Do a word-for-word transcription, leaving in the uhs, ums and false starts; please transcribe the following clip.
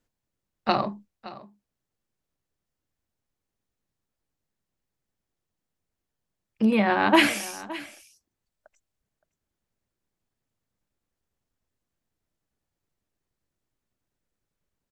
Oh, oh. Yeah. Yeah.